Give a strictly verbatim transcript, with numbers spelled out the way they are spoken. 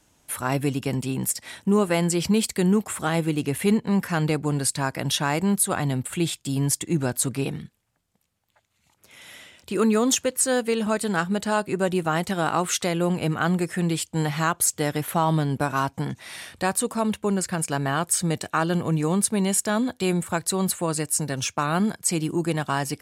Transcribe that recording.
Freiwilligendienst. Nur wenn sich nicht genug Freiwillige finden, kann der Bundestag entscheiden, zu einem Pflichtdienst überzugehen. Die Unionsspitze will heute Nachmittag über die weitere Aufstellung im angekündigten Herbst der Reformen beraten. Dazu kommt Bundeskanzler Merz mit allen Unionsministern, dem Fraktionsvorsitzenden Spahn, C D U-Generalsekretär